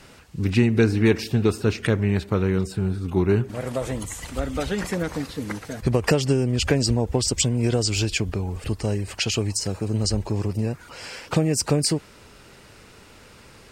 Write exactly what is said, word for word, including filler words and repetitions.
W dzień bezwieczny dostać kamienie spadającym z góry. Barbarzyńcy. Barbarzyńcy na Kończynie, tak. Chyba każdy mieszkaniec w Małopolsce przynajmniej raz w życiu był tutaj w Krzeszowicach, na Zamku w Rudnie. Koniec końców